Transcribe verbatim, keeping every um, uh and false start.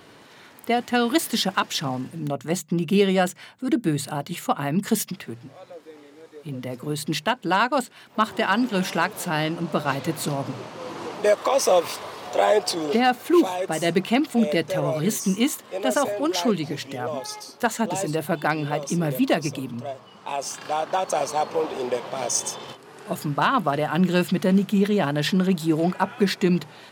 Der terroristische Abschaum im Nordwesten Nigerias würde bösartig vor allem Christen töten. In der größten Stadt Lagos macht der Angriff Schlagzeilen und bereitet Sorgen. Der Fluch bei der Bekämpfung der Terroristen ist, dass auch Unschuldige sterben. Das hat es in der Vergangenheit immer wieder gegeben. Offenbar war der Angriff mit der nigerianischen Regierung abgestimmt.